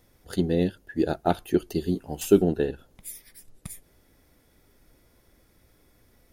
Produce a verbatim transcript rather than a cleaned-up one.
primaire puis à Arthur Terry en secondaire.